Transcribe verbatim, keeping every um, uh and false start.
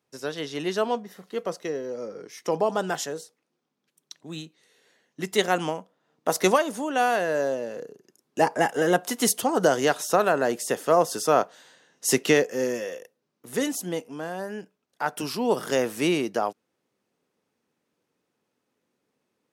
C'est ça, j'ai, j'ai légèrement bifurqué parce que euh, je suis tombé en bas de ma chaise. Oui, littéralement. Parce que voyez-vous, là, euh, la, la, la petite histoire derrière ça, là, la X F L, c'est ça. C'est que euh, Vince McMahon a toujours rêvé d'avoir